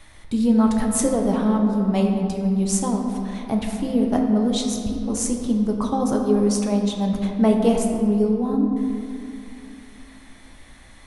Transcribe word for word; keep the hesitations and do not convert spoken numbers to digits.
Do you not consider the harm you may be doing yourself, and fear that malicious people seeking the cause of your estrangement may guess the real one?